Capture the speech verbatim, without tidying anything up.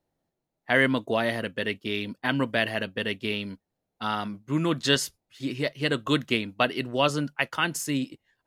Harry Maguire had a better game. Amrabat had a better game. Um, Bruno just he, he he had a good game, but it wasn't. I can't say